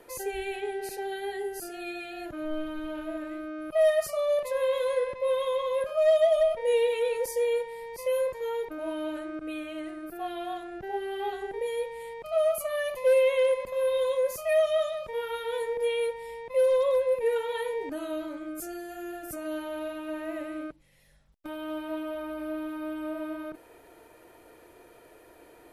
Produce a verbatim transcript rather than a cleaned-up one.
心生喜爱，耶稣真不如明星，向他冠冕放光明，他在天堂享安宁，永远能自在。